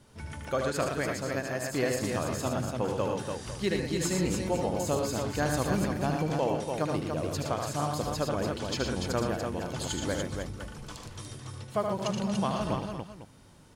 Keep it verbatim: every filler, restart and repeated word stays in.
各位早晨，歡迎收聽 S B S 電台新聞報導。二零二四年國王壽辰屆授勳名單公佈，今年有七百三十七位傑出澳洲人獲得殊榮。法國總統馬克龍